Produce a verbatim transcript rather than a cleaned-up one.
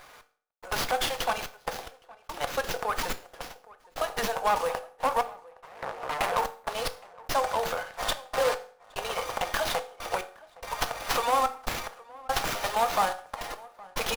The structure twenty foot support system. Foot isn't wobbling or rumbling, and over, so over, stability you need it, and cushion where you cushion. For more, for more and more fun.